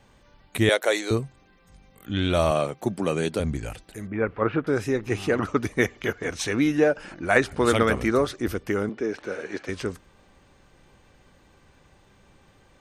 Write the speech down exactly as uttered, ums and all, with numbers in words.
que ha caído la cúpula de ETA en Bidart. En Bidart, por eso te decía que aquí algo tiene que ver. Sevilla, la Expo del noventa y dos, y efectivamente este, este hecho